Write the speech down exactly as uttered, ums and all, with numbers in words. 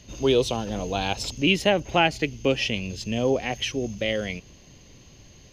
wheels aren't gonna last. These have plastic bushings, no actual bearing.